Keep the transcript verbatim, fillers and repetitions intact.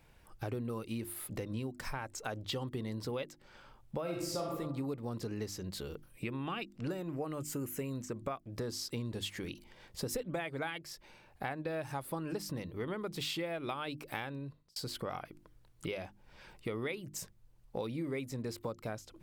I don't know if the new cats are jumping into it, but it's something you would want to listen to. You might learn one or two things about this industry. So sit back, relax, and uh, have fun listening. Remember to share, like, and subscribe. Yeah, your rate or you rating this podcast